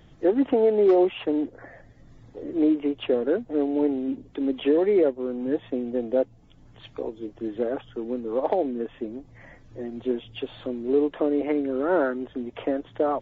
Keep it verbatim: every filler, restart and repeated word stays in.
Everything in the ocean needs each other, and when the majority of them are missing, then that spells a disaster. When they're all missing and just, just some little tiny hanger-ons and you can't stop